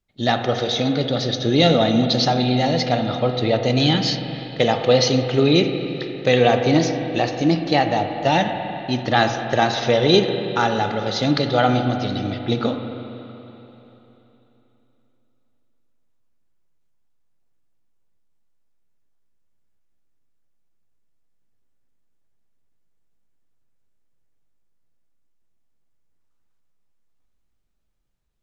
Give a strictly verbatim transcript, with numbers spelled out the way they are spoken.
la profesión que tú has estudiado. Hay muchas habilidades que a lo mejor tú ya tenías, que las puedes incluir, pero las tienes, las tienes que adaptar y tras, transferir a la profesión que tú ahora mismo tienes. ¿Me explico?